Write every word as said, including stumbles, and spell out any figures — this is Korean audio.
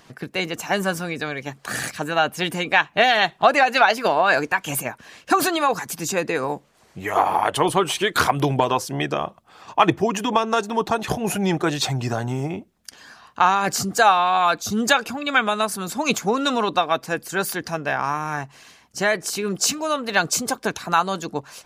그때 이제 자연산송이 좀 이렇게 딱 가져다 드릴 테니까 예 어디 가지 마시고 여기 딱 계세요. 형수님하고 같이 드셔야 돼요. 이야, 저 솔직히 감동받았습니다. 아니 보지도 만나지도 못한 형수님까지 챙기다니. 아 진짜 진작 형님을 만났으면 송이 좋은 놈으로다가 드렸을 텐데. 아 제가 지금 친구놈들이랑 친척들 다 나눠주고